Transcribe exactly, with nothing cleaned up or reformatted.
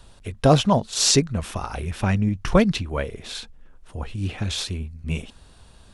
It does not signify if I knew twenty ways, for he has seen me.